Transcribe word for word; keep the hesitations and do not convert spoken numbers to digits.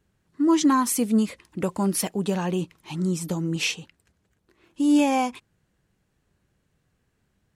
Možná si v nich dokonce udělali hnízdo myši. Je,